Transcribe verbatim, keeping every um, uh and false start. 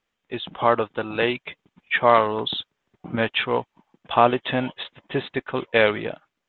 is part of the Lake Charles Metropolitan Statistical Area.